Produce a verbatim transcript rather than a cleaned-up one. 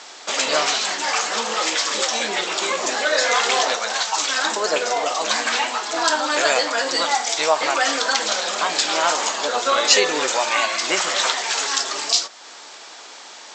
ဒီပါခဏအာမများတော့ရှေ့တူတွေပွားမယ်လေးဆို